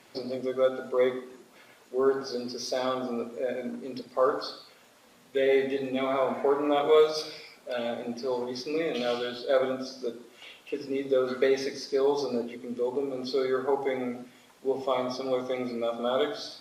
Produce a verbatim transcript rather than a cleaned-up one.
and things like that to break words into sounds and, and into parts. They didn't know how important that was uh, until recently, and now there's evidence that kids need those basic skills and that you can build them, and so you're hoping we'll find similar things in mathematics.